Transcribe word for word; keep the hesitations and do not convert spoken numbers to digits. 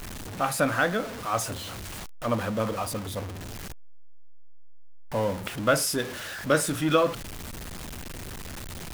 احسن حاجه عسل، انا بحبها بالعسل بصراحه. اه بس بس في لقطه